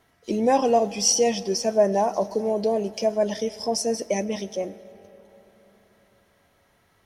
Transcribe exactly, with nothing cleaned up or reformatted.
Il meurt lors du siège de Savannah en commandant les cavaleries françaises et américaines.